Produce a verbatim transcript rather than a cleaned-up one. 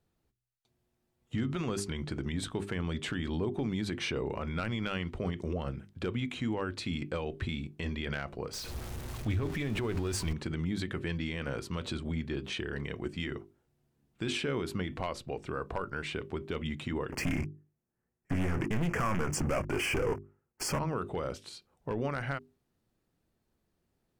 You've been listening to the Musical Family Tree Local Music Show on ninety-nine point one W Q R T L P Indianapolis. We hope you enjoyed listening to the music of Indiana as much as we did sharing it with you. This show is made possible through our partnership with W Q R T. If you have any comments about this show, song requests, or want to have